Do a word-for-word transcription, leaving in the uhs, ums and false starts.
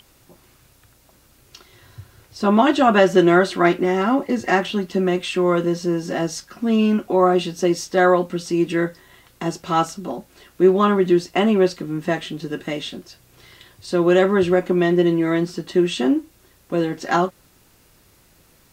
So my job as the nurse right now is actually to make sure this is as clean, or I should say sterile procedure as possible. We want to reduce any risk of infection to the patient. So whatever is recommended in your institution, whether it's alcohol,